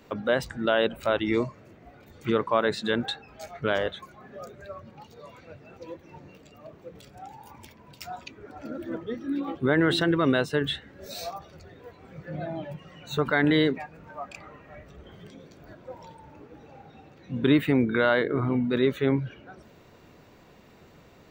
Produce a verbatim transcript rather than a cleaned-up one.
The best liar for you, your car accident liar. When you send him a message, so kindly brief him, brief him